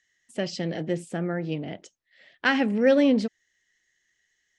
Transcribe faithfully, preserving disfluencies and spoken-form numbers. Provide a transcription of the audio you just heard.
session of this summer unit. I have really enjoyed